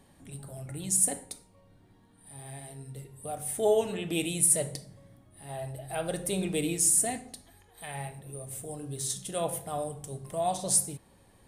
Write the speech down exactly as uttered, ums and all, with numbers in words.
click on reset, and your phone will be reset and everything will be reset, and your phone will be switched off now to process the